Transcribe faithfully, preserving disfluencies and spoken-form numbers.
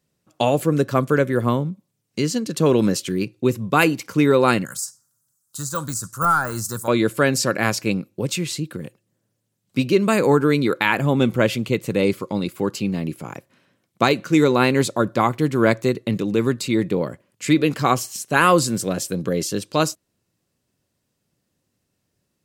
all from the comfort of your home, isn't a total mystery with Byte clear aligners. Just don't be surprised if all your friends start asking, what's your secret? Begin by ordering your at-home impression kit today for only fourteen ninety-five dollars. Byte clear aligners are doctor-directed and delivered to your door. Treatment costs thousands less than braces, plus